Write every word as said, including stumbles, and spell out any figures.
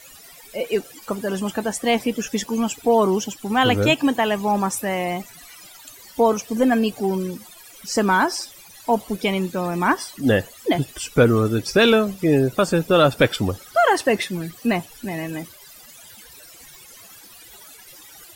ε, ο καπιταλισμός καταστρέφει τους φυσικούς μας πόρους, ας πούμε, αλλά Βέβαια. και εκμεταλλευόμαστε πόρους που δεν ανήκουν σε εμάς, όπου και αν είναι το εμάς. Ναι, ναι. Τους παίρνουμε εδώ έτσι θέλω και φάσε τώρα ας παίξουμε. Τώρα ας παίξουμε, ναι, ναι, ναι, ναι.